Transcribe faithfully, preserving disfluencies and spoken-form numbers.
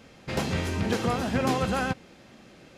Just gonna hit all the time.